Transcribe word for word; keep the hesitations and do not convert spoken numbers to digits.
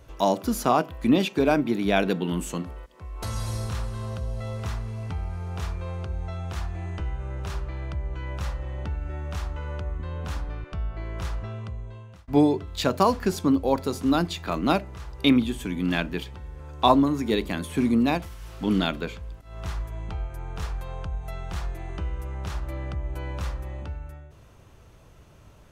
altı saat güneş gören bir yerde bulunsun. Bu çatal kısmın ortasından çıkanlar emici sürgünlerdir. Almanız gereken sürgünler bunlardır.